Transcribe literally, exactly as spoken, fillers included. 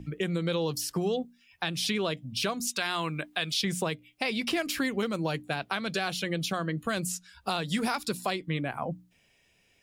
in the middle of school. And she like jumps down and she's like, hey, you can't treat women like that. I'm a dashing and charming prince. Uh, you have to fight me now.